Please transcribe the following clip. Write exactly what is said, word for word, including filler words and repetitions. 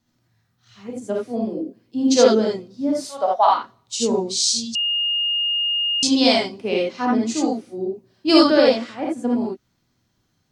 孩子的父母因这论耶稣的话就西面给他们祝福，又对孩子的母